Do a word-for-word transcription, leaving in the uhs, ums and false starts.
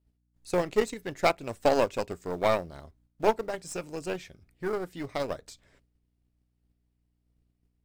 So in case you've been trapped in a fallout shelter for a while now, welcome back to Civilization. Here are a few highlights.